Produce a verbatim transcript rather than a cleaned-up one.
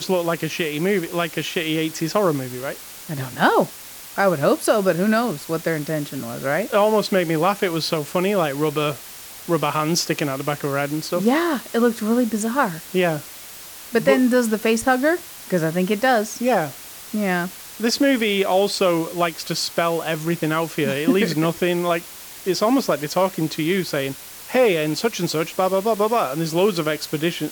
look like a shitty movie, like a shitty eighties horror movie, right? I don't know. I would hope so, but who knows what their intention was, right? It almost made me laugh. It was so funny, like rubber, rubber hands sticking out the back of her head and stuff. Yeah, it looked really bizarre. Yeah. But then but, does the face hug her? Because I think it does. Yeah. Yeah. This movie also likes to spell everything out for you. It leaves nothing, like, it's almost like they're talking to you saying, hey, and such and such, blah, blah, blah, blah, blah. And there's loads of expedition,